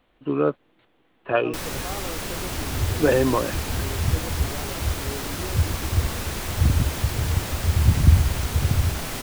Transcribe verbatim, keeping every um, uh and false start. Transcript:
دولت تایید و حمایت.